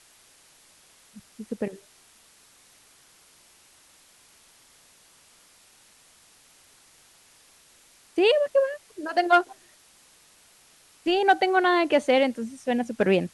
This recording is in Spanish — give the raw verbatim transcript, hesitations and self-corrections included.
Sí, súper. Sí, va que va. No tengo, sí, no tengo nada que hacer, entonces suena súper bien.